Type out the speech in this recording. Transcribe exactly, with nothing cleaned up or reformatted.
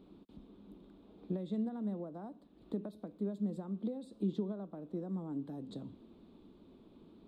La gent de la meva edat té perspectives més àmplies i juga la partida amb avantatge.